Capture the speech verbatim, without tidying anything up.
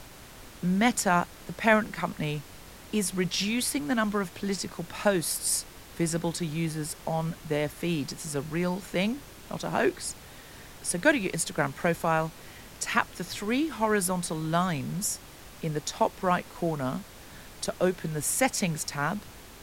Meta, the parent company, is reducing the number of political posts visible to users on their feed. This is a real thing, not a hoax. So go to your Instagram profile, tap the three horizontal lines in the top right corner to open the Settings tab,